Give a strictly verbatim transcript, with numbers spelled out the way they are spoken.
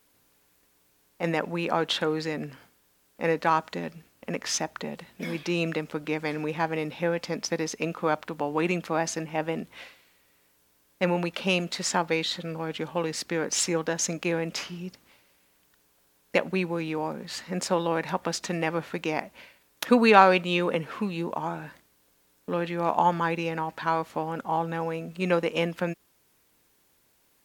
and that we are chosen and adopted and accepted and redeemed and forgiven. We have an inheritance that is incorruptible, waiting for us in heaven. And when we came to salvation, Lord, your Holy Spirit sealed us and guaranteed that we were yours. And so, Lord, help us to never forget who we are in you and who you are. Lord, you are almighty and all-powerful and all-knowing. You know the end from